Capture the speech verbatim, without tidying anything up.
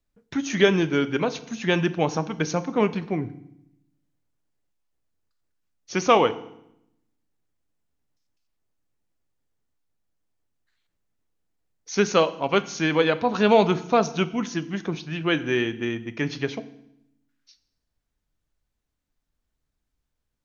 Plus tu gagnes de- des matchs, plus tu gagnes des points. C'est un peu, ben, c'est un peu comme le ping-pong. C'est ça, ouais. C'est ça. En fait, c'est, ouais, il n'y a pas vraiment de phase de poule, c'est plus, comme je te dis, ouais, des, des, des qualifications.